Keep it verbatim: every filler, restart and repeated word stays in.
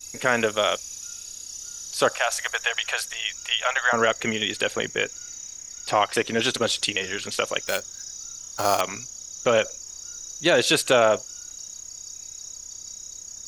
kind of uh, sarcastic a bit there because the, the underground rap community is definitely a bit toxic. You know, just a bunch of teenagers and stuff like that. Um, but yeah, it's just uh,